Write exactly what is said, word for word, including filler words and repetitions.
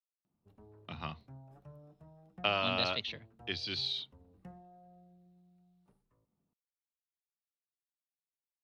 Uh-huh. Uh, One Best Picture. Is this...